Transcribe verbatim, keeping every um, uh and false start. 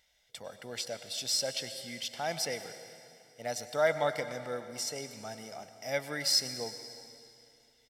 to our doorstep. It's just such a huge time saver. And as a Thrive Market member, we save money on every single